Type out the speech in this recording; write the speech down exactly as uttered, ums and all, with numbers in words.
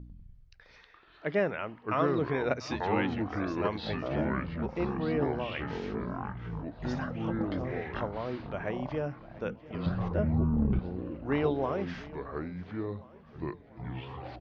Again, I'm, I'm looking at that situation, Chris, and I'm thinking, well, in real life, is that not the kind of polite behaviour that you're after? Real life? Behaviour that you're after?